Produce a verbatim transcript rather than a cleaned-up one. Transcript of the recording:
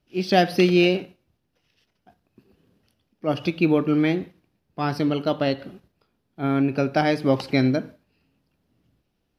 इस टाइप से ये प्लास्टिक की बोतल में पाँच एम एल का पैक निकलता है इस बॉक्स के अंदर।